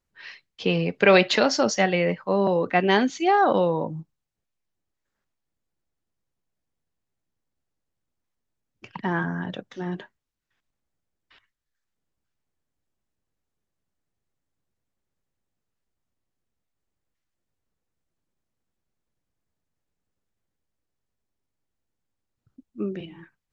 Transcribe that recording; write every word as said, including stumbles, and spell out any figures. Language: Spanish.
¿Qué provechoso? O sea, ¿le dejó ganancia o...? Claro, claro. Bien.